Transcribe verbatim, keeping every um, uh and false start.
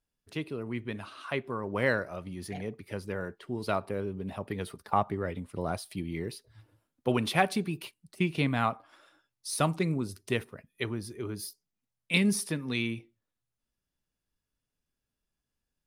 particular, we've been hyper aware of using it because there are tools out there that have been helping us with copywriting for the last few years. But when ChatGPT came out, something was different. It was, it was instantly